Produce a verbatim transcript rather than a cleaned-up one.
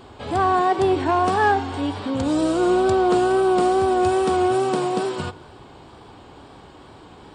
Di hatiku